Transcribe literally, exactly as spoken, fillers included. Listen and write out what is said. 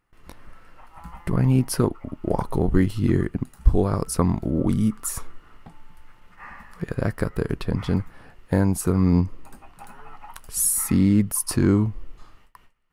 Do I need to walk over here and pull out some wheat? Yeah, that got their attention. And some seeds too.